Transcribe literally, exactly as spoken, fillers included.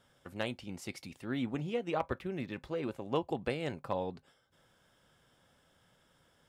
of nineteen sixty-three when he had the opportunity to play with a local band called